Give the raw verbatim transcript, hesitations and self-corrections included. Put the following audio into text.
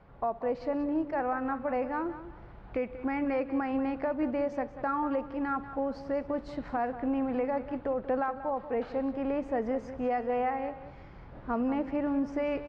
Operation ही करवाना पड़ेगा। Treatment एक महीने का भी दे सकता हूँ, लेकिन आपको उससे कुछ फ़र्क नहीं मिलेगा कि टोटल आपको ऑपरेशन के लिए सजेस्ट किया गया है। हमने फिर उनसे